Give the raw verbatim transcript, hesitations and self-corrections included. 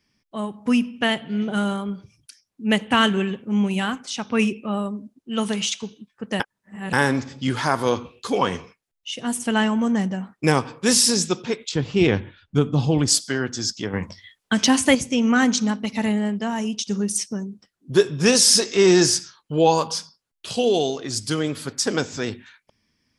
uh, pui pe uh, metalul înmuiat și apoi uh, lovești cu putere. And you have a coin. Și astfel ai o monedă. Now, this is the picture here that the Holy Spirit is giving. Aceasta este imaginea pe care ne dă aici Duhul Sfânt. This is what Paul is doing for Timothy